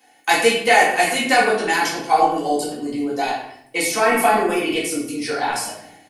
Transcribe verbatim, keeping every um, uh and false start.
I think that I think that what the match will probably ultimately do with that is try and find a way to get some future asset.